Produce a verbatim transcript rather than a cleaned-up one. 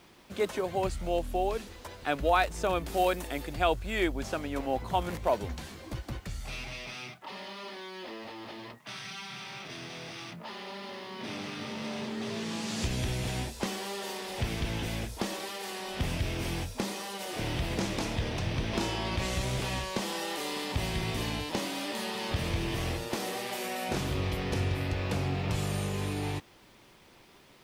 Get your horse more forward and why it's so important and can help you with some of your more common problems.